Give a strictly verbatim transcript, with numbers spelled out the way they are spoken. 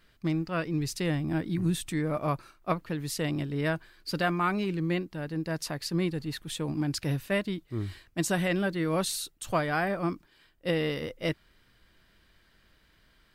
mindre investeringer i udstyr og opkvalificering af lærere. Så der er mange elementer af den der taxameterdiskussion, man skal have fat i. Mm. Men så handler det jo også, tror jeg, om, øh, at